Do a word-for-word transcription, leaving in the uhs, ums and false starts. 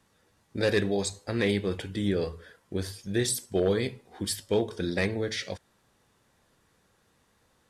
that it was unable to deal with this boy who spoke the language of